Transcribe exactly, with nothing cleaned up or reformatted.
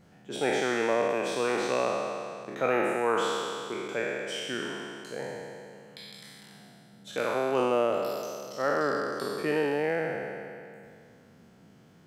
Just make sure you mount your slingshot, the cutting force with a tight screw. Okay. Just got a hole in the driver, put a pin in there.